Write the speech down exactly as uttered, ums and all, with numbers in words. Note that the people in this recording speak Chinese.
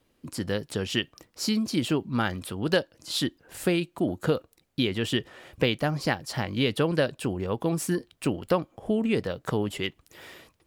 指的则是新技术满足的是非顾客，也就是被当下产业中的主流公司主动忽略的客户群。